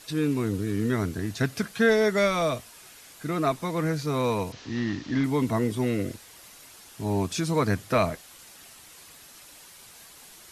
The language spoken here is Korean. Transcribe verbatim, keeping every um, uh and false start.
시민 모임도 유명한데 이 재특회가 그런 압박을 해서 이 일본 방송 어, 취소가 됐다.